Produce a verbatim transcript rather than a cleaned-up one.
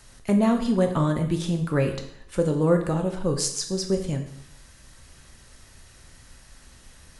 And now he went on and became great, for the Lord God of hosts was with him.